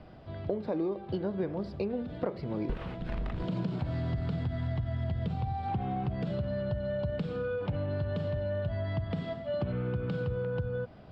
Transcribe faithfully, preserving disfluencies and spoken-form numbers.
Un saludo y nos vemos en un próximo video.